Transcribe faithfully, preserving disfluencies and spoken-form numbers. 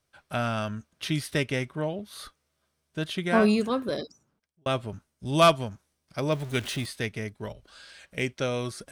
Um, cheesesteak egg rolls that she got. Oh, you love those. Love them. Love them. I love a good cheesesteak egg roll. Ate those.